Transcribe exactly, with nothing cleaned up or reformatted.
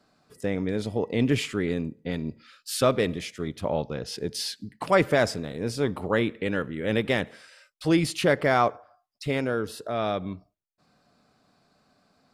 thing. I mean, there's a whole industry and, and sub-industry to all this. It's quite fascinating. This is a great interview. And again, please check out Tanner's um,